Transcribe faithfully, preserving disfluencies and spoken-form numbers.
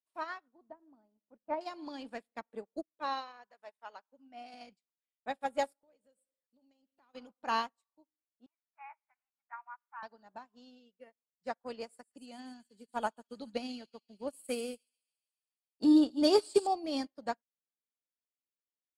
afago da mãe, porque aí a mãe vai ficar preocupada, vai falar com o médico, vai fazer as coisas no mental e no prático, e esquece de dar um afago na barriga, de acolher essa criança, de falar, tá tudo bem, eu tô com você. E neste momento da